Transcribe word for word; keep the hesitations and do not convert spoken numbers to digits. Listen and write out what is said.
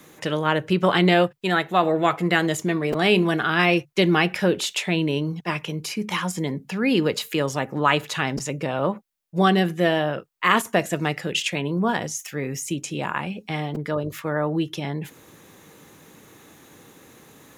A lot of people I know, you know, like while we're walking down this memory lane, when I did my coach training back in two thousand three, which feels like lifetimes ago, one of the aspects of my coach training was through C T I and going for a weekend.